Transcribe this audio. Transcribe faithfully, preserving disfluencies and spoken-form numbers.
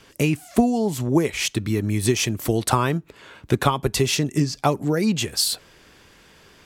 A fool's wish to be a musician full-time. The competition is outrageous.